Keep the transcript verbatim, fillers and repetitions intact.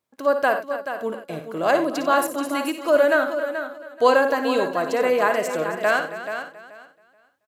वतात पूण एकलोय म्हजी वासपूस लेगीत करना. परत आनी येवपाचें रे ह्या रॅस्टॉरंटांत?